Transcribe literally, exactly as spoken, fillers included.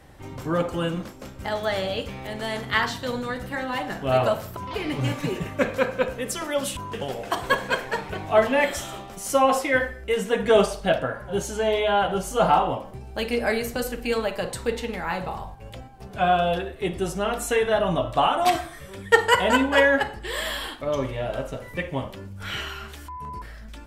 Brooklyn. L A, and then Asheville, North Carolina. Wow. Like a fucking hippie. It's a real shithole. Our next sauce here is the ghost pepper. This is a uh, this is a hot one. Like, are you supposed to feel like a twitch in your eyeball? Uh, it does not say that on the bottle anywhere. Oh yeah, that's a thick one.